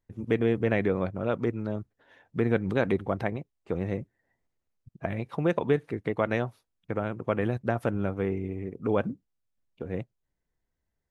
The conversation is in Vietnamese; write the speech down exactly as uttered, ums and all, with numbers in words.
bên bên, bên này đường rồi, nó là bên ờ, bên gần với cả đền Quán Thánh ấy, kiểu như thế. Đấy, không biết cậu biết cái cái quán đấy không? Cái quán, quán đấy là đa phần là về đồ Ấn, kiểu thế.